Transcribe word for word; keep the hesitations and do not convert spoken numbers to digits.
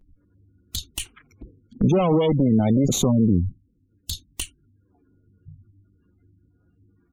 John wedding na this Sunday.